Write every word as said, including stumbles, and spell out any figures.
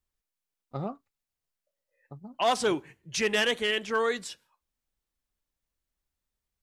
Uh-huh. Uh-huh. Also, genetic androids